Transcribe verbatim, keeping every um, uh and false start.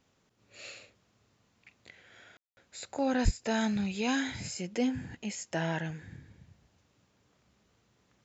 скоро стану я седым и старым